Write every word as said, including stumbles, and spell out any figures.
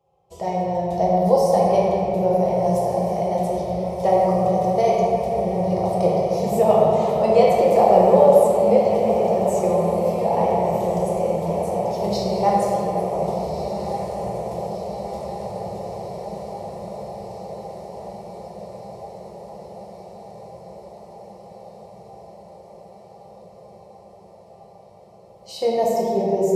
deine, dein Bewusstsein Geld gegenüber veränderst, dann verändert sich deine komplette Welt im Blick auf Geld. So, und jetzt geht es aber los mit der Meditation für ein erfülltes Geld. Ich wünsche dir ganz viel Erfolg. Schön, dass du hier bist.